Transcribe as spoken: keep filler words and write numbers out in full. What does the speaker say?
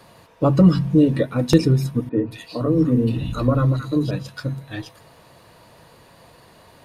Бадам хатныг ажил үйлс бүдээд орон гэрийн амар амархан байлгахад айлтгав.